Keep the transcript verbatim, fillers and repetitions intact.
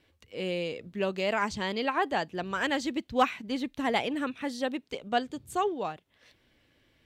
بلوجر عشان العدد. لما أنا جبت وحدة جبتها لأنها محجبة بتقبل تتصور.